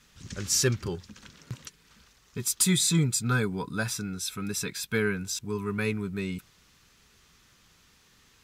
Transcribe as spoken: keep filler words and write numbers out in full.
and simple. It's too soon to know what lessons from this experience will remain with me